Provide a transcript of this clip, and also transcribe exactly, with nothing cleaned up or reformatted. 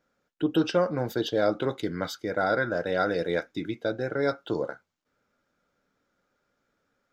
Tutto ciò non fece altro che mascherare la reale reattività del reattore.